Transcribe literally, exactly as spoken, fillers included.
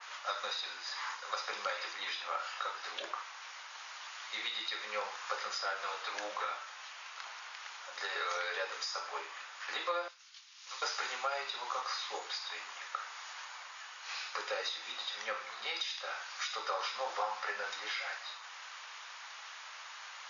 относитесь, воспринимаете ближнего как друг и видите в нем потенциального друга для, рядом с собой, либо вы воспринимаете его как собственник, пытаясь увидеть в нем нечто, что должно вам принадлежать.